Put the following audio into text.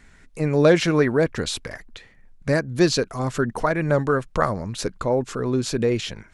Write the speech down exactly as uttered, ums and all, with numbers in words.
In leisurely retrospect, that visit offered quite a number of problems that called for elucidation.